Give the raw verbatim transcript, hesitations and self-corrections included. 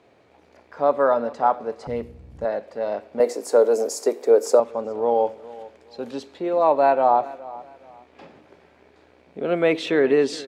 cover on the top of the tape that uh, makes it so it doesn't stick to itself on the roll. So just peel all that off. You want to make sure it is